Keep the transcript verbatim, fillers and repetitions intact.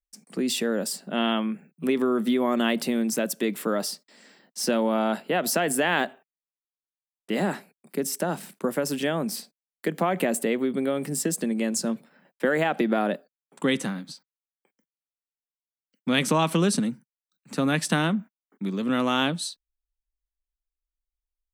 please share us. Um, leave a review on iTunes. That's big for us. So, uh, yeah, besides that, yeah, good stuff. Professor Jones. Good podcast, Dave. We've been going consistent again, so very happy about it. Great times. Well, thanks a lot for listening. Until next time, we're living our lives.